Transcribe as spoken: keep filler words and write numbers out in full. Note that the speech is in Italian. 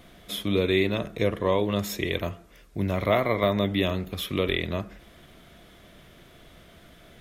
Sulla rena errò una sera, una rara rana bianca sulla rena